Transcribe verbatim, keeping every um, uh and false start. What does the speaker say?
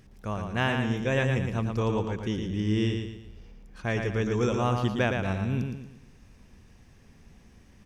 ก่อนหน้านี้ก็ยังเห็นทำตัวปกติดีใครจะไปรู้หรอว่าคิดแบบนั้น